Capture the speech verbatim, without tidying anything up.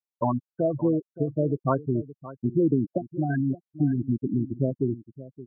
on several crossover titles, including Batman, Teenage Mutant Ninja Turtles,